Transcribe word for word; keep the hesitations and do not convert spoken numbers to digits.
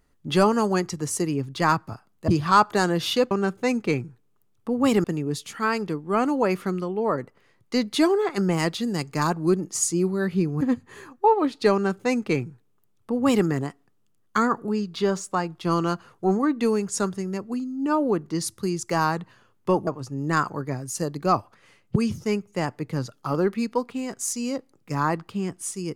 Jonah went to the city of Joppa. He hopped on a ship, Jonah thinking, but wait a minute, he was trying to run away from the Lord. Did Jonah imagine that God wouldn't see where he went? What was Jonah thinking? But wait a minute, aren't we just like Jonah when we're doing something that we know would displease God, but that was not where God said to go? We think that because other people can't see it, God can't see it